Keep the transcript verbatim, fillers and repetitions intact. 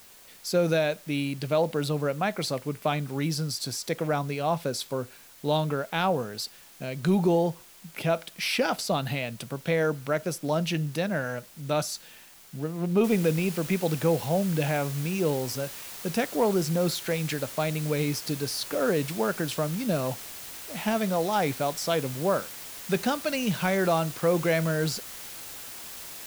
so that the developers over at Microsoft would find reasons to stick around the office for longer hours. Uh, Google kept chefs on hand to prepare breakfast, lunch, and dinner, thus re removing the need for people to go home to have meals. Uh, the tech world is no stranger to finding ways to discourage workers from, you know, having a life outside of work. The company hired on programmers